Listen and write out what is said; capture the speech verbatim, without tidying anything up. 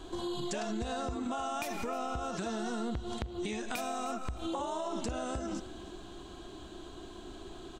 Don't know, my brother, you are all done.